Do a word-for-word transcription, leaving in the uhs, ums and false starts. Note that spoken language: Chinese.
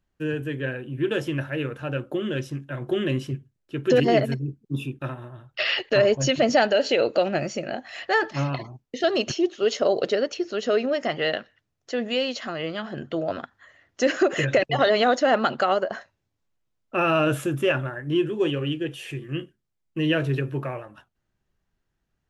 是这个娱乐性的，还有它的功能性，呃，功能性，就不仅仅只是对兴趣啊啊啊啊！对，基本上都是有功能性的。那啊你说你踢足球，我觉得踢足球，因为感觉就约一场人要很多嘛，就对感觉好像要求还蛮高的。啊，是这样啊。你如果有一个群，那要求就不高了嘛。